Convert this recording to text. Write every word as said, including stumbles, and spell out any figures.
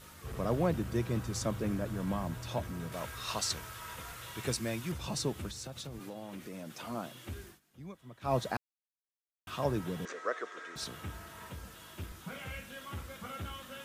But I wanted to dig into something that your mom taught me about hustle. Because, man, you've hustled for such a long damn time. You went from a college athlete to Hollywood as a record producer.